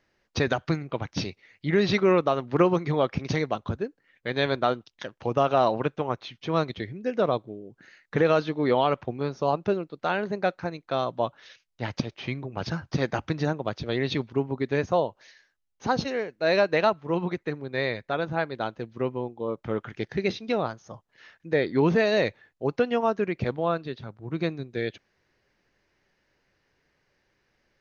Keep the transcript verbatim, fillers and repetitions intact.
쟤 나쁜 거 맞지? 이런 식으로 나는 물어본 경우가 굉장히 많거든? 왜냐면 나는 보다가 오랫동안 집중하는 게 좀 힘들더라고. 그래가지고 영화를 보면서 한편으로 또 다른 생각하니까 막, 야, 쟤 주인공 맞아? 쟤 나쁜 짓 한 거 맞지? 막 이런 식으로 물어보기도 해서 사실 내가, 내가 물어보기 때문에 다른 사람이 나한테 물어보는 거 별 그렇게 크게 신경을 안 써. 근데 요새 어떤 영화들이 개봉하는지 잘 모르겠는데